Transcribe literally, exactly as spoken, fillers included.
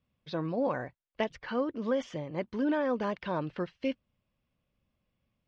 or more. That's code LISTEN at Blue Nile dot com for fifty